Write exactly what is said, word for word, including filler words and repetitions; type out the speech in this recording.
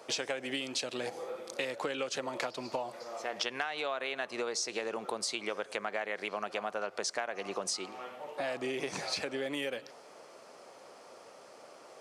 Cercare di vincerle e quello ci è mancato un po'. Se a gennaio Arena ti dovesse chiedere un consiglio perché magari arriva una chiamata dal Pescara, che gli consigli? Eh, di, cioè di venire.